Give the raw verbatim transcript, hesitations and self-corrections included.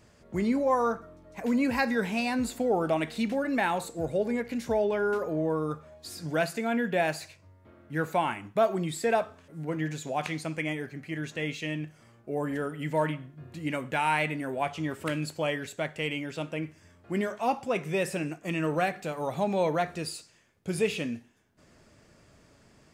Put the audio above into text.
When you are, when you have your hands forward on a keyboard and mouse or holding a controller or resting on your desk, you're fine. But when you sit up, when you're just watching something at your computer station, or you're, you've already, you know, died and you're watching your friends play or spectating or something, when you're up like this in an, in an erect or a Homo erectus position,